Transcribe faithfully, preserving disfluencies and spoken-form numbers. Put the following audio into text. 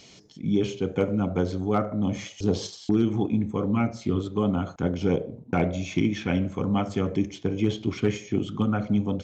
jeszcze pewna bezwładność ze spływu informacji o zgonach. Także ta dzisiejsza informacja o tych czterdziestu sześciu zgonach niewątpliwie